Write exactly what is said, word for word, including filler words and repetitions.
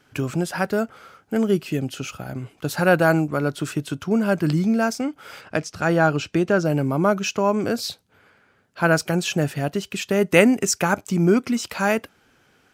Bedürfnis hatte, einen Requiem zu schreiben. Das hat er dann, weil er zu viel zu tun hatte, liegen lassen. Als drei Jahre später seine Mama gestorben ist, hat er es ganz schnell fertiggestellt, denn es gab die Möglichkeit,